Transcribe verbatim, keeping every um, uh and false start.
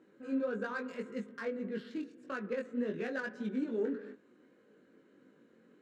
Ich kann Ihnen nur sagen, es ist eine geschichtsvergessene Relativierung.